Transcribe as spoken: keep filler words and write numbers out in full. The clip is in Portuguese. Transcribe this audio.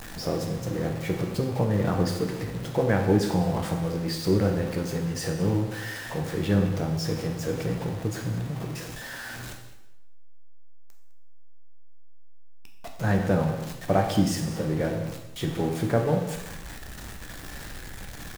sozinho, tá ligado? Tipo, tu não come arroz todo dia. Tu come arroz com a famosa mistura, né, que você mencionou, com feijão e tal, não sei o que, não sei o que, com tudo que não coisa. Ah, então, fraquíssimo, tá ligado? Tipo, fica bom.